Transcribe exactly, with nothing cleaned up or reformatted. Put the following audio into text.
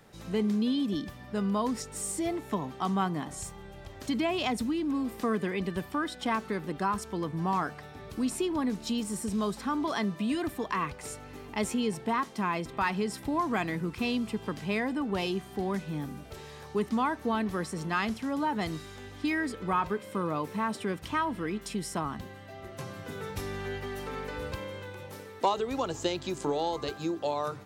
the needy, the most sinful among us. Today, as we move further into the first chapter of the Gospel of Mark, we see one of Jesus' most humble and beautiful acts as he is baptized by his forerunner who came to prepare the way for him. With Mark one, verses nine through eleven, here's Robert Furrow, pastor of Calvary, Tucson. Father, we want to thank you for all that you are